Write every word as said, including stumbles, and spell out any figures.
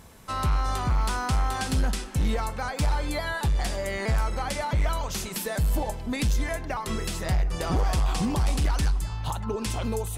Yaga ya yeah, yaga ya yo. She said fuck me, Jada, me said uh, my gal, I don't know.